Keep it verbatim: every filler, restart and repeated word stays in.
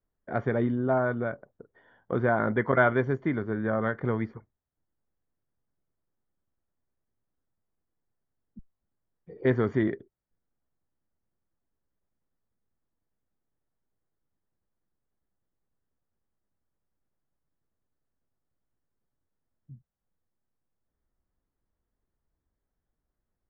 hacer ahí la, la, o sea, decorar de ese estilo, o sea, ya ahora que lo hizo. Eso sí,